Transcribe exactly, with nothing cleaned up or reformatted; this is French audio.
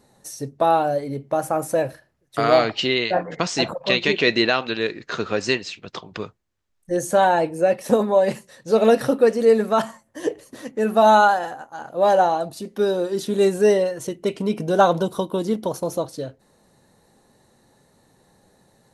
C'est pas, il est pas sincère, tu Ah, vois. ok. Je pense que Un c'est quelqu'un qui crocodile. a des larmes de le- crocodile, si je me trompe pas. C'est ça, exactement. Genre le crocodile, il va, il va, euh, voilà, un petit peu utiliser cette technique de l'arbre de crocodile pour s'en sortir.